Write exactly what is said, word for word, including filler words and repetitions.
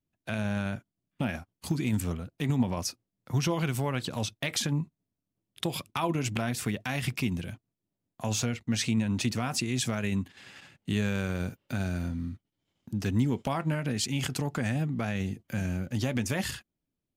Uh, nou ja, goed invullen. Ik noem maar wat. Hoe zorg je ervoor dat je als exen toch ouders blijft voor je eigen kinderen? Als er misschien een situatie is waarin je um, de nieuwe partner is ingetrokken. Hè, bij, uh, jij bent weg